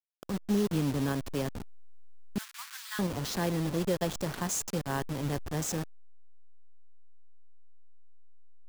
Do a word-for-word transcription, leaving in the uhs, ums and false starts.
und Medien benannt werden. Noch wochenlang erscheinen regelrechte Hasstiraden in der Presse,